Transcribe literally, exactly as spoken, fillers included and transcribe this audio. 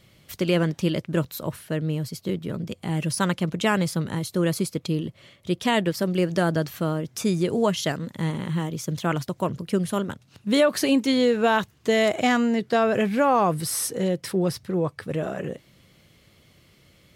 efterlevande till ett brottsoffer med oss i studion. Det är Rosanna Campogiani som är stora syster till Ricardo som blev dödad för tio år sedan eh, här i centrala Stockholm på Kungsholmen. Vi har också intervjuat eh, en utav R A Vs eh, två språkrör.